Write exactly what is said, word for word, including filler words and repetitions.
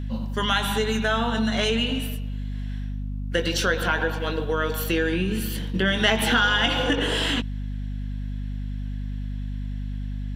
For my city though, in the eighties, the Detroit Tigers won the World Series during that time.